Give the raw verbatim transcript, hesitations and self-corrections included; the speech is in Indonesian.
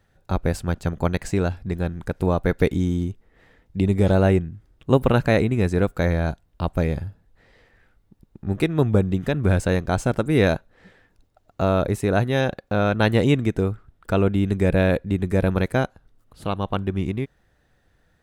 apa ya, semacam koneksi lah dengan ketua P P I di negara lain. Lo pernah kayak ini gak sih Rob, kayak apa ya, mungkin membandingkan bahasa yang kasar tapi ya uh, istilahnya uh, nanyain gitu, kalau di negara di negara mereka selama pandemi ini